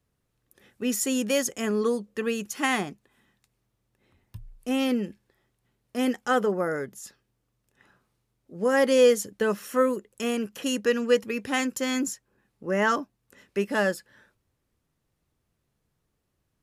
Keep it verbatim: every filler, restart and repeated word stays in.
We see this in Luke three ten. In, in other words, what is the fruit in keeping with repentance? Well, because